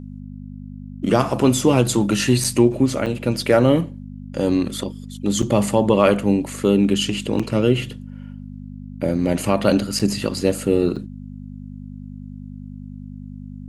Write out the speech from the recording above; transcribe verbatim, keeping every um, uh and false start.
Ja, ab und zu halt so Geschichtsdokus eigentlich ganz gerne. Ähm, ist auch eine super Vorbereitung für den Geschichteunterricht. Ähm, mein Vater interessiert sich auch sehr für